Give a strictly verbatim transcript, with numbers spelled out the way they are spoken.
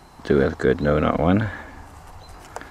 Do a good no knot one.